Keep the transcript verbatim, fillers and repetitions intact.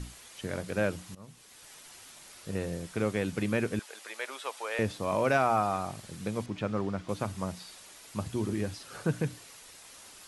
llegar a querer, ¿no? Eh, creo que el primer, el, el primer uso fue eso. Ahora vengo escuchando algunas cosas más, más turbias.